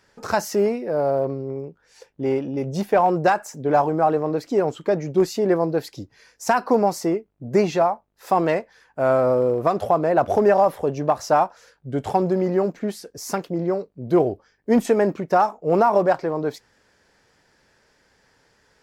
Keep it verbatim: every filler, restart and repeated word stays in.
Tracer euh, les, les différentes dates de la rumeur Lewandowski et en tout cas du dossier Lewandowski. Ça a commencé déjà fin mai, euh, vingt-trois mai, la première offre du Barça de trente-deux millions plus cinq millions d'euros. Une semaine plus tard, on a Robert Lewandowski.